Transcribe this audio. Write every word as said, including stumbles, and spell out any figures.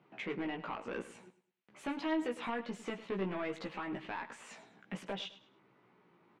treatment and causes. Sometimes it's hard to sift through the noise to find the facts, especially